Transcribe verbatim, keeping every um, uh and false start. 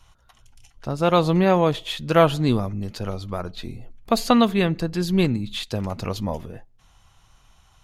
Ta zarozumiałość drażniła mnie coraz bardziej. Postanowiłem tedy zmienić temat rozmowy.